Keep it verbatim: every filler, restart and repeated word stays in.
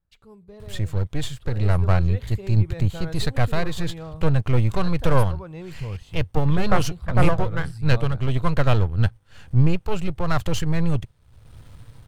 ψήφο επίσης περιλαμβάνει και την πτυχή της εκαθάρισης των εκλογικών μητρώων. Επομένως, μήπως, ναι, των εκλογικών καταλόγων. Ναι. Μήπως λοιπόν αυτό σημαίνει ότι